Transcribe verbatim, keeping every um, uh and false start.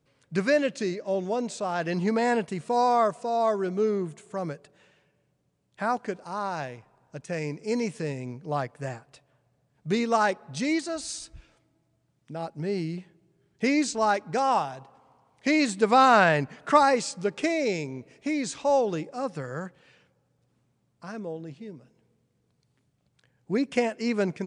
Divinity on one side and humanity far, far removed from it. How could I attain anything like that? Be like Jesus? Not me. He's like God. He's divine. Christ the King. He's holy other. I'm only human. We can't even